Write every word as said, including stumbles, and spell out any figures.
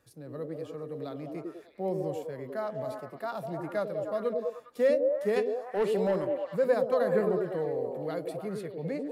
στην Ευρώπη και σε όλο τον πλανήτη, ποδοσφαιρικά, μπασκετικά, αθλητικά τέλος πάντων και, και όχι μόνο. Βέβαια τώρα Γιώργο που, το, που ξεκίνησε η εκπομπή,